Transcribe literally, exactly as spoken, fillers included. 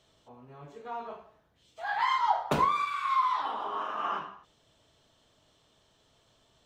哦，你要去看个。 Shut up!